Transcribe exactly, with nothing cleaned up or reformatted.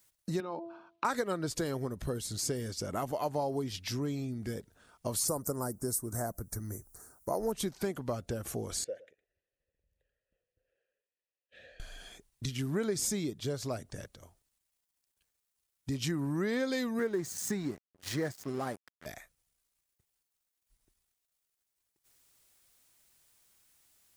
You know, I can understand when a person says that. I've I've always dreamed that of something like this would happen to me. But I want you to think about that for a second. Did you really see it just like that, though? Did you really, really see it just like that?